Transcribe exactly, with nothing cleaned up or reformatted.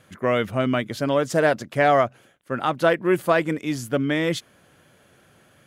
Grove Homemaker Centre. Let's head out to Cowra for an update. Ruth Fagan is the mayor.